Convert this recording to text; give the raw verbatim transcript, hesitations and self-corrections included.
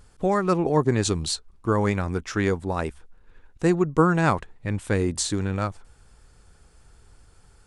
Poor little organisms growing on the tree of life. They would burn out and fade soon enough.